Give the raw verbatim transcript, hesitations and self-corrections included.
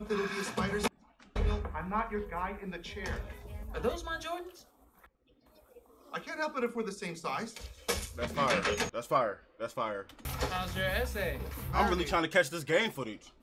It'll be a spider signal. I'm not your guy in the chair. Are those my Jordans? I can't help it if we're the same size. That's fire. That's fire. That's fire. How's your essay? I'm really trying to catch this game footage.